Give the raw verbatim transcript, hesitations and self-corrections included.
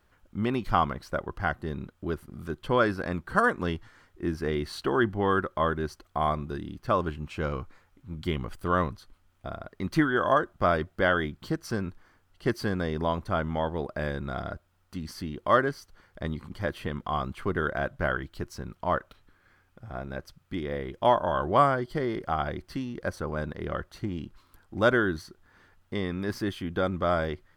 mini comics that were packed in with the toys, and currently is a storyboard artist on the television show Game of Thrones. Uh, interior art by Barry Kitson. Kitson, a longtime Marvel and uh, D C artist, and you can catch him on Twitter at Barry Kitson Art. Uh, and that's B A R R Y K I T S O N A R T. Letters in this issue done by